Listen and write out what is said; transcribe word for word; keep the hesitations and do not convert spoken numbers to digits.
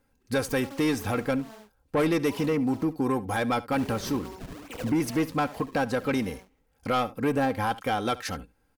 जस्तै तेज धड्कन, पहिलेदेखि नै मुटुको रोग भएमा कण्ठशूल, बीचबीचमा खुट्टा जकडिने र हृदयाघातका लक्षण।